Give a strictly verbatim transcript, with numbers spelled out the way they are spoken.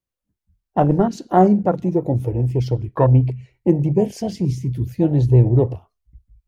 Además, ha impartido conferencias sobre cómic en diversas instituciones de Europa.